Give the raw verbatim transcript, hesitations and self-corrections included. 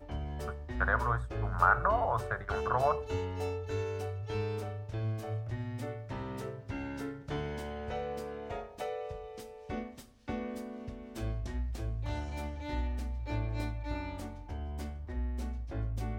¿El cerebro es humano o sería un robot?